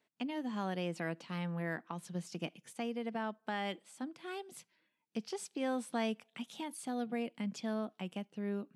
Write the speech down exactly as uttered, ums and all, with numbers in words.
I know the holidays are a time we're all supposed to get excited about, but sometimes it just feels like I can't celebrate until I get through